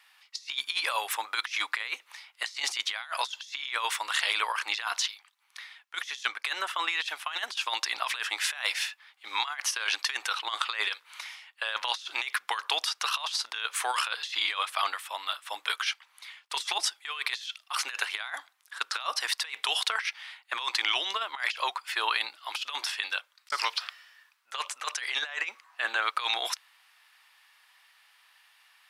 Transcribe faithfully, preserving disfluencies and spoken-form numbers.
C E O van Bucks U K en sinds dit jaar als C E O van de gehele organisatie. Bucks is een bekende van Leaders in Finance, want in aflevering vijf, in maart twintig twintig, lang geleden, uh, was Nick Bortot te gast, de vorige C E O en founder van, uh, van Bucks. Tot slot, Jorik is achtendertig jaar, getrouwd, heeft twee dochters en woont in Londen, maar is ook veel in Amsterdam te vinden. Dat klopt. Dat, dat ter inleiding en uh, we komen ongetwijfeld